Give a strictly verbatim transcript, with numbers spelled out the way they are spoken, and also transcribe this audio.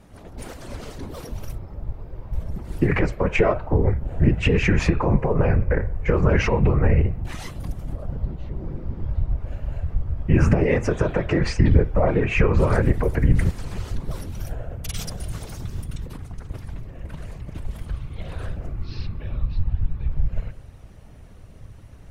Тільки спочатку відчищу всі компоненти, що знайшов до неї. І здається, це таки всі деталі, що взагалі потрібні.